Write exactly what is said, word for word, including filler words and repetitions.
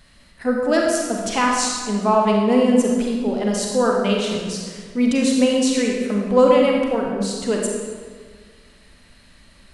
Her glimpse of tasks involving millions of people and a score of nations reduced Main Street from bloated importance to its